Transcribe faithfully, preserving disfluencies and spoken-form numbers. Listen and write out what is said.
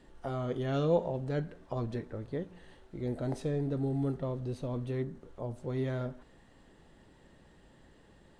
uh, arrow of that object. Okay, you can consider in the movement of this object of y uh,